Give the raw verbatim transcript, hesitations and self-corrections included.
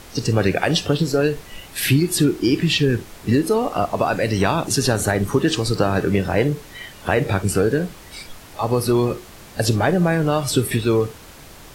zur Thematik ansprechen soll. Viel zu epische Bilder, aber am Ende ja, ist es ja sein Footage, was er da halt irgendwie rein reinpacken sollte. Aber so, also meiner Meinung nach, so für so